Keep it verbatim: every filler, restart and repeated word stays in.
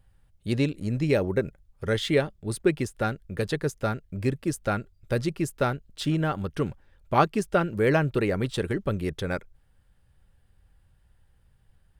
இதில் இந்தியாவுடன் Russia, Uzbekistan, Kazakhstan, Kyrgyzstan, Tajikistan, சீனா மற்றும் பாகிஸ்தான் வேளாண் துறை அமைச்சர்கள் பங்கேற்றனர்.